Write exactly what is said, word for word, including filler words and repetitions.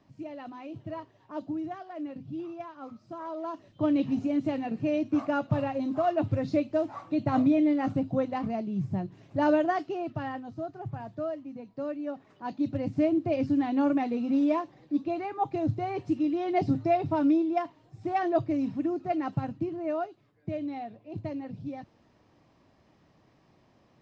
a la maestra a cuidar la energía, a usarla con eficiencia energética para en todos los proyectos que también en las escuelas realizan. La verdad que para nosotros, para todo el directorio aquí presente, es una enorme alegría y queremos que ustedes, chiquilines, ustedes, familia, sean los que disfruten a partir de hoy tener esta energía.